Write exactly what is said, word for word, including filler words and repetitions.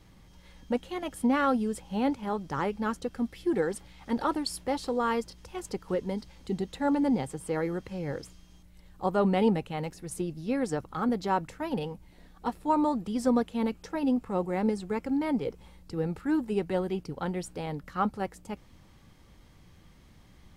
Mechanics now use handheld diagnostic computers and other specialized test equipment to determine the necessary repairs. Although many mechanics receive years of on-the-job training, a formal diesel mechanic training program is recommended to improve the ability to understand complex technology.